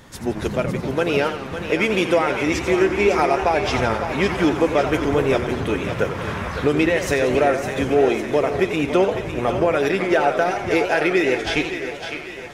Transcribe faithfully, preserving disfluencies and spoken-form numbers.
Facebook Barbecue Mania e vi invito anche ad iscrivervi alla pagina YouTube barbecue mania punto it. Non mi resta che augurare a tutti voi buon appetito, una buona grigliata e arrivederci.